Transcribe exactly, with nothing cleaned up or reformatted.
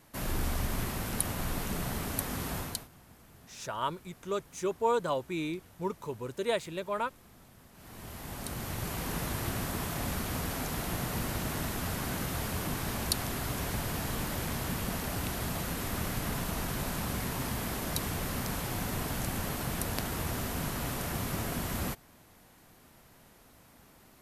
श्याम इतलो चपळ धांवपी म्हूण खबर तरी आशिल्लें कोणाक?